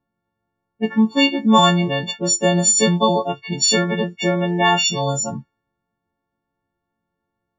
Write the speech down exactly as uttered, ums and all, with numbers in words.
The completed monument was then a symbol of conservative German nationalism.